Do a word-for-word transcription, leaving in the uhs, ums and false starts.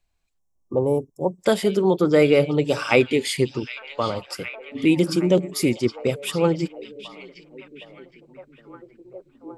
মানে পদ্মা সেতুর মতো জায়গায় এখন নাকি হাইটেক সেতু বানাচ্ছে। তো এটা চিন্তা করছি যে ব্যবসা বাণিজ্য